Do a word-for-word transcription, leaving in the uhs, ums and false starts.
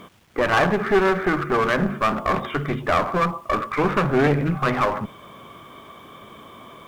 Der Reiseführer für Florenz warnt ausdrücklich davor, aus großer Höhe in Heuhaufen